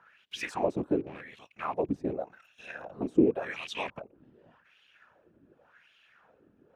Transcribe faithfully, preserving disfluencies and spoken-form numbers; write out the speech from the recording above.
Precis som han sa själv när han var på scenen. Han såg där ju hans vapen.